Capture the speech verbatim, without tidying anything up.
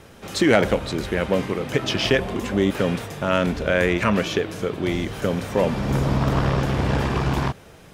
Two helicopters. We have one called a picture ship, which we filmed, and a camera ship that we filmed from.